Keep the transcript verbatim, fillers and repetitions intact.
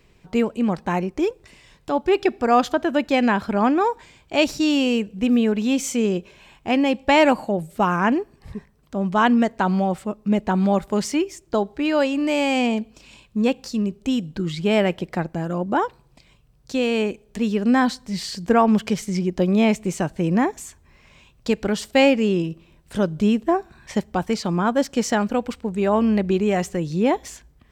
Immortality, το οποίο και πρόσφατα, εδώ και ένα χρόνο, έχει δημιουργήσει ένα υπέροχο van, τον van μεταμόρφωσης, το οποίο είναι μια κινητή ντουζιέρα και καρταρόμπα και τριγυρνά στους δρόμους και στις γειτονιές της Αθήνας και προσφέρει φροντίδα σε ευπαθείς ομάδες και σε ανθρώπους που βιώνουν εμπειρία αστεγίας.